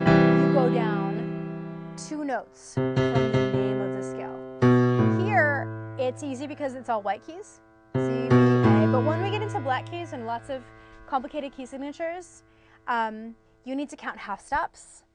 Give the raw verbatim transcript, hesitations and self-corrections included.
you go down two notes from the name of the scale. Here, it's easy because it's all white keys, C, B, A, but when we get into black keys and lots of complicated key signatures, um, you need to count half steps.